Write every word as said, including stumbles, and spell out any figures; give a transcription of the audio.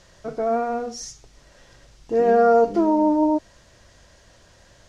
Gast, der du